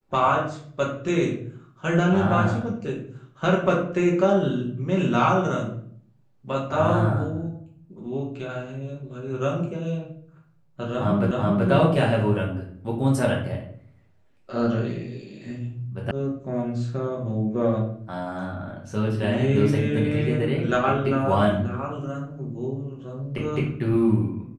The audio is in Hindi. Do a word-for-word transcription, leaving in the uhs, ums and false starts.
पांच पत्ते, हर डाल में पांच ही हाँ। पत्ते, हर पत्ते का ल- में लाल रंग, बताओ वो हाँ। वो क्या है भाई, रंग क्या है? हाँ, रंग ब, हाँ रंग बताओ क्या है वो रंग, वो कौन सा रंग है? अरे बता। तो कौन सा होगा? हाँ, सोच रहा है, दो सेकंड तो निकल गए ये तेरे। टिक लाल टिक लाल वन। लाल रंग, वो रंग। टिक टिक टू।